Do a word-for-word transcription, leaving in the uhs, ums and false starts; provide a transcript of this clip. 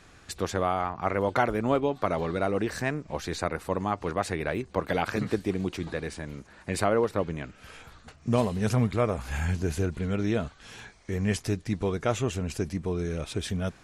esto se va a revocar de nuevo para volver al origen, o si esa reforma pues va a seguir ahí, porque la gente tiene mucho interés en, en saber vuestra opinión. No, la mía está muy clara, desde el primer día. En este tipo de casos, en este tipo de asesinatos,